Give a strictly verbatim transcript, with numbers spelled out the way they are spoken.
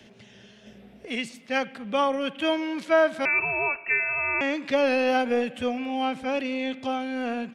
استكبرتم ففريقا كذبتم وفريقا